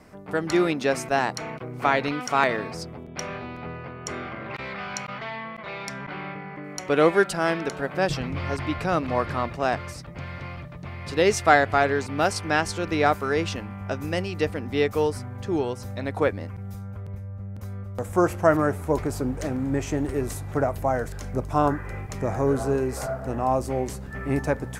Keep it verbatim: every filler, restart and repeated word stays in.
from doing just that, fighting fires. But over time, the profession has become more complex. Today's firefighters must master the operation of many different vehicles, tools, and equipment. Our first primary focus and, and mission is to put out fires. The pump, the hoses, the nozzles, any type of